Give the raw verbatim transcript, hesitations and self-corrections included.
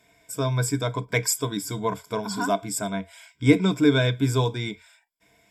Sledujeme si to ako textový súbor, v ktorom Aha. sú zapísané jednotlivé epizódy.